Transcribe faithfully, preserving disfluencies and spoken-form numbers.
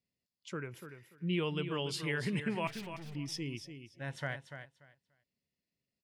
sort of, sort of neoliberals, neoliberals here in Washington, D C. That's right. That's right. That's right.